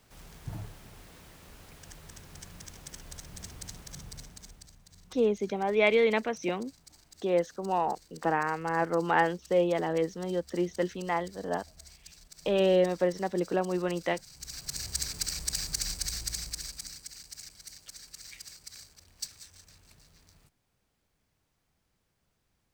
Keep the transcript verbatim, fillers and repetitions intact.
que se llama Diario de una Pasión, que es como drama, romance y a la vez medio triste el final, ¿verdad? Eh, me parece una película muy bonita.